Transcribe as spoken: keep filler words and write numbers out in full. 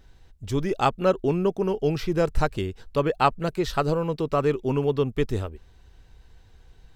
যদি আপনার অন্য কোনও অংশীদার থাকে, তবে আপনাকে সাধারণত তাদের অনুমোদন পেতে হবে।